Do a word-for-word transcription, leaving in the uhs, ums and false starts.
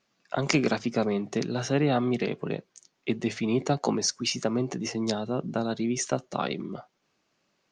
Anche graficamente la serie è ammirevole e definita come squisitamente disegnata dalla rivista "Time".